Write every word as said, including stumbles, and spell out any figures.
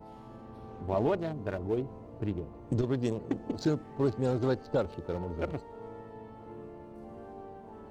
Володя, дорогой, привет. Добрый день. Сын просит меня называть старший Карамурза.